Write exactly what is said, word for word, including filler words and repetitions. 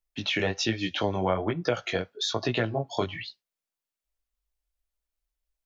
Récapitulatifs du tournoi Winter Cup sont également produits.